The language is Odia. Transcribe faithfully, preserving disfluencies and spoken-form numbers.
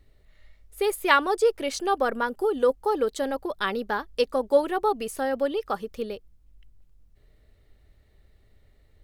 ସେ ଶ୍ୟାମଜୀ କ୍ରିଷ୍ଣ ବର୍ମାଙ୍କୁ ଲୋକଲୋଚନକୁ ଆଣିବା ଏକ ଗୌରବ ବିଷୟ ବୋଲି କହିଥିଲେ ।